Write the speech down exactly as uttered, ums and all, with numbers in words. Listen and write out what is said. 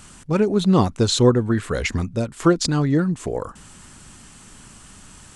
But it was not this sort of refreshment that Fritz now yearned for.